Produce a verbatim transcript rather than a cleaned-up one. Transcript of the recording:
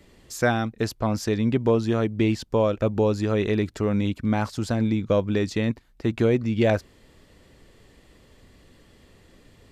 سم اسپانسرینگ بازی‌های بیسبال و بازی‌های الکترونیک مخصوصاً لیگ آف لجند تکیه‌های دیگه است.